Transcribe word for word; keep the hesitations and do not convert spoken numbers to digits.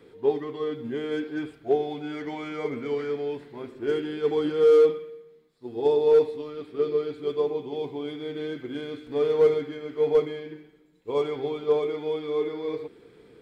долготой дней исполни его и явлю ему спасение мое. Слава Отцу и Сыну и Святому Духу, и ныне и присно, и во веки веков. Аминь. Аллилуйя, аллилуйя, аллилуйя.